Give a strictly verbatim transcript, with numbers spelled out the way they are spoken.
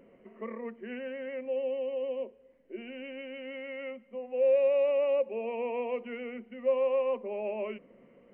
Крутину и свободе святой.